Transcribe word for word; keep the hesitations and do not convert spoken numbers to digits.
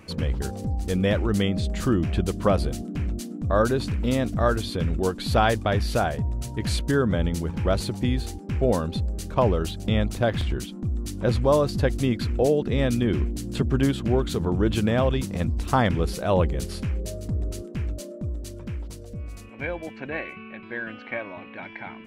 maker, and that remains true to the present. Artist and artisan work side by side, experimenting with recipes, forms, colors, and textures, as well as techniques old and new, to produce works of originality and timeless elegance. Available today at barons catalog dot com.